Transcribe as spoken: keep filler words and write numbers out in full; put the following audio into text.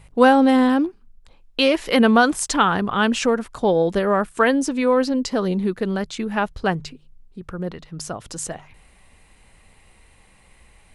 Well, ma'am, if in a month's time I'm short of coal, there are friends of yours in Tilling who can let you have plenty, he permitted himself to say.